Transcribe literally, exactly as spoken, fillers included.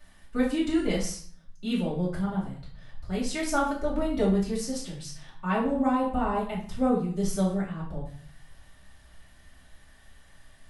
For if you do this, evil will come of it. Place yourself at the window with your sisters. I will ride by and throw you the silver apple.